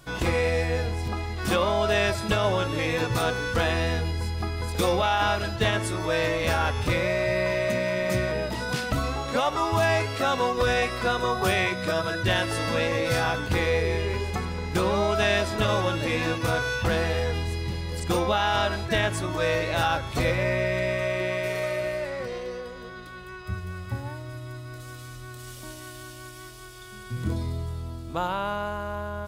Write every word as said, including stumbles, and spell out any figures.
Kids, no, there's no one here but friends. Let's go out and dance away our cares. Come away, come away, come away, come and dance away our cares. No, there's no one here but friends. Let's go out and dance away our cares. My